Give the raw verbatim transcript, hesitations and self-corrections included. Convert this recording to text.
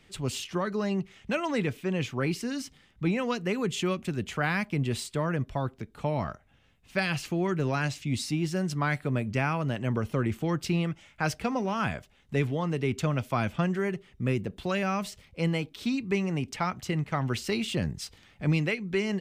was struggling not only to finish races, but you know what? They would show up to the track and just start and park the car. Fast forward to the last few seasons, Michael McDowell and that number thirty-four team has come alive. They've won the Daytona five hundred, made the playoffs, and they keep being in the top ten conversations. I mean, they've been